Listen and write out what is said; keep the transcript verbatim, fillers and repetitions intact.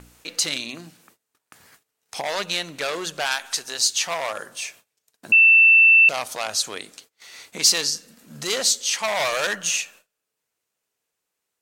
eighteen, Paul again goes back to this charge. And off last week. He says, this charge